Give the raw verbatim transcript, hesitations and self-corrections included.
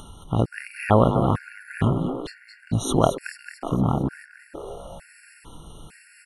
Uh, however, um, I sweat for my